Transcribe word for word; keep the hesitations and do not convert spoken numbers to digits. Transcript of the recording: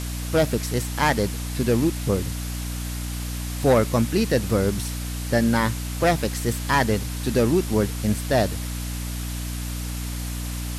prefix is added to the root word. For completed verbs, the na prefix is added to the root word instead.